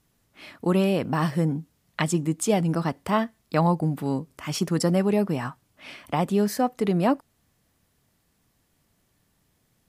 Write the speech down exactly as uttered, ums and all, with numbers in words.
올해 마흔, 아직 늦지 않은 것 같아 영어 공부 다시 도전해보려고요. 라디오 수업 들으며